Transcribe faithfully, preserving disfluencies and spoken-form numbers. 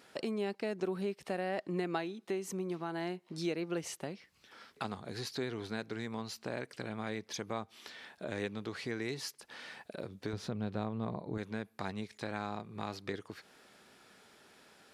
I nějaké druhy, které nemají ty zmiňované díry v listech? Ano, existují různé druhy monster, které mají třeba jednoduchý list. Byl jsem nedávno u jedné paní, která má sbírku